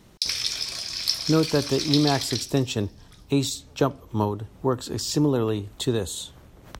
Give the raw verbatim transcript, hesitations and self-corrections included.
Note that the Emacs extension, Ace Jump Mode, works similarly to this.